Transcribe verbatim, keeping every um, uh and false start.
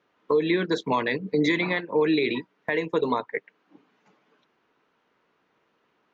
earlier this morning, injuring an old lady heading for the market.